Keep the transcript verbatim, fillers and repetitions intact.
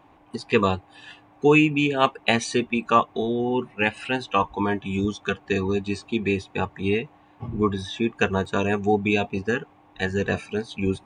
इसके बाद कोई भी आप एसएपी का और रेफरेंस डॉक्यूमेंट यूज़ करते हुए जिसकी बेस पे आप ये गुड्स शीट करना चाह रहे हैं वो भी आप इधर एज ए रेफरेंस यूज़